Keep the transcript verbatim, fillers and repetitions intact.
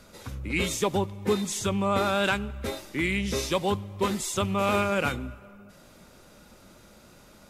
잊어보던 사마랑 잊어보던 사마랑